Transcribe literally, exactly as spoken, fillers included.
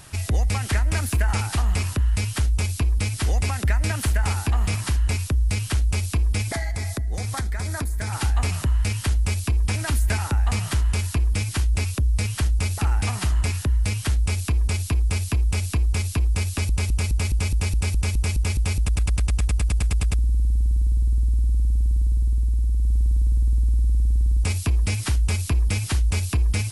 Oppan Gangnam Style. Oppan Gangnam Style. Oppan Gangnam Style. Gangnam Style.